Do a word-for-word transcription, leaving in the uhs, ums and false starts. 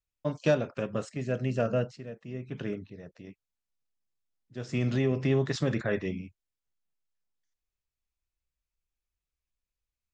और क्या लगता है, बस की जर्नी ज्यादा अच्छी रहती है कि ट्रेन की रहती है? जो सीनरी होती है वो किस में दिखाई देगी?